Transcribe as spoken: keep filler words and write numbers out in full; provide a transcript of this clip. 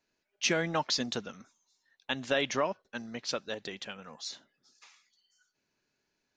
Joe knocks into them, and they drop and mix up their D-terminals.